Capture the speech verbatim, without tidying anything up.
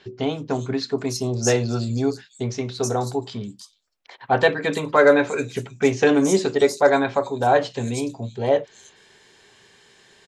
tem, então por isso que eu pensei nos dez, doze mil, tem que sempre sobrar um pouquinho. Até porque eu tenho que pagar minha... Tipo, pensando nisso, eu teria que pagar minha faculdade também, completa.